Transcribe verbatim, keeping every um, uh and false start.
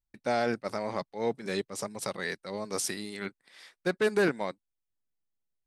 y tal, pasamos a pop y de ahí pasamos a reggaetón, así. Depende del mod.